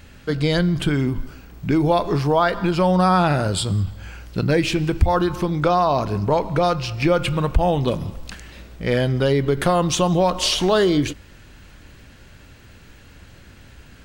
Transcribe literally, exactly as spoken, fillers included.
began to do what was right in his own eyes, and the nation departed from God and brought God's judgment upon them, and they become somewhat slaves.